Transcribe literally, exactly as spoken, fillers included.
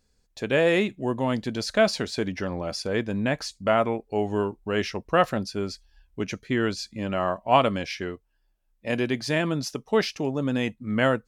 Today, we're going to discuss her City Journal essay, The Next Battle Over Racial Preferences, which appears in our autumn issue, and it examines the push to eliminate merit